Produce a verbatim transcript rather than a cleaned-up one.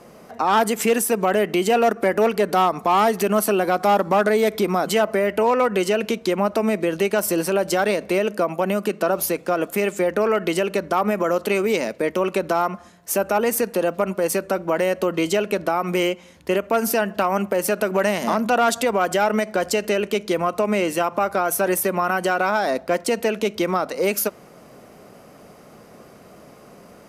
आज फिर से बढ़े डीजल और पेट्रोल के दाम। पाँच दिनों से लगातार बढ़ रही है कीमत। जी पेट्रोल और डीजल की कीमतों में वृद्धि का सिलसिला जारी है। तेल कंपनियों की तरफ से कल फिर पेट्रोल और डीजल के दाम में बढ़ोतरी हुई है। पेट्रोल के दाम सैंतालीस से तिरपन पैसे तक बढ़े तो डीजल के दाम भी तिरपन से अंठावन पैसे तक बढ़े हैं। अंतर्राष्ट्रीय बाजार में कच्चे तेल की कीमतों में इजाफा का असर इससे माना जा रहा है। कच्चे तेल की कीमत एक सौ